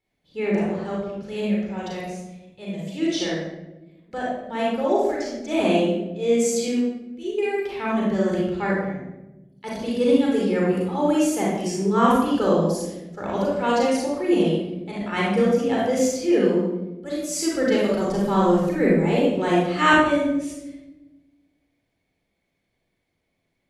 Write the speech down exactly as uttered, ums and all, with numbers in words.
here that will help you plan your projects in the future. But my goal for today is to be your accountability partner. At the beginning of the year, we always set these lofty goals for all the projects we'll create, and I'm guilty of this too, but it's super difficult to follow through, right? Life happens.